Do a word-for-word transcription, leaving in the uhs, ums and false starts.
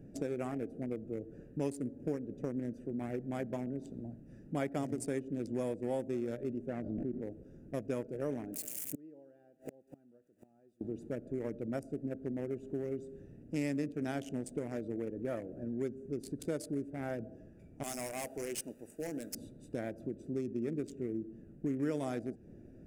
Set it on. It's one of the most important determinants for my, my bonus and my, my compensation, as well as all the uh, eighty thousand people of Delta Airlines. We are at all-time record highs with respect to our domestic Net Promoter Scores, and international still has a way to go. And with the success we've had on our operational performance stats, which lead the industry, we realize that